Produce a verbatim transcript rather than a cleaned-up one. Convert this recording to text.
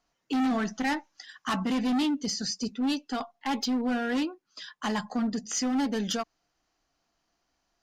Inoltre, ha brevemente sostituito Eddie Waring alla conduzione del gioco.